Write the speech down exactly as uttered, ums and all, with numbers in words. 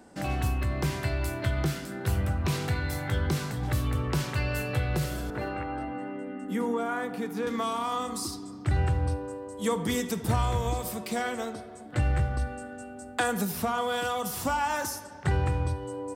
You anchored in my arms. You beat the power of a cannon, and the fire went out fast.